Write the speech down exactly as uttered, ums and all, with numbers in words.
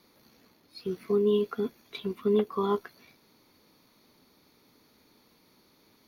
Sinfonikoak